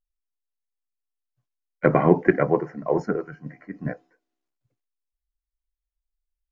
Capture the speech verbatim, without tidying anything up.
Er behauptet, er wurde von Außerirdischen gekidnappt.